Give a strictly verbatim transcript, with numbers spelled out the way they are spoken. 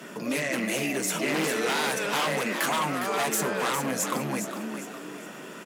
Make them haters realize I wouldn't clown. Facts around is going.